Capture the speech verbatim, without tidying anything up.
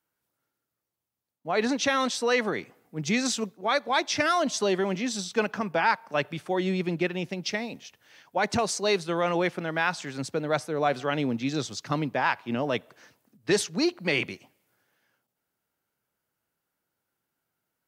Why he doesn't challenge slavery? When Jesus, why, why challenge slavery when Jesus is going to come back like before you even get anything changed? Why tell slaves to run away from their masters and spend the rest of their lives running when Jesus was coming back, you know, like this week maybe?